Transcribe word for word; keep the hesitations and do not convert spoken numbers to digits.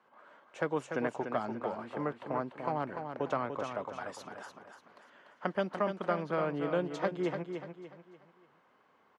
최고 수준의 국가 안보와 힘을 통한 평화를 보장할 것이라고 말했습니다. 한편 트럼프 당선인은 차기